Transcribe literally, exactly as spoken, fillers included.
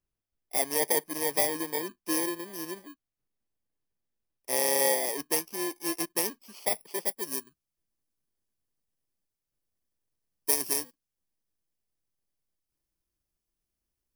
A minha caipirinha vale do mês inteiro, no mínimo. É, e tem que, e, e tem que ser, ser sacudido. Tem gente